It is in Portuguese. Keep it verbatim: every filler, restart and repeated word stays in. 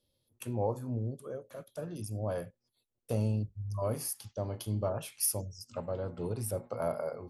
O que move o mundo é o capitalismo, é. Tem nós que estamos aqui embaixo, que somos os trabalhadores, a- a-